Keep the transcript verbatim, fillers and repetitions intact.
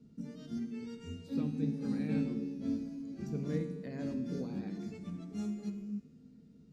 something from Adam to make Adam black.